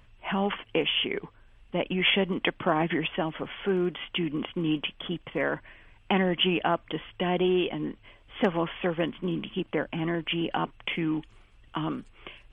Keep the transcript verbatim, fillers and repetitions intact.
health issue, that you shouldn't deprive yourself of food. Students need to keep their energy up to study, and civil servants need to keep their energy up to um,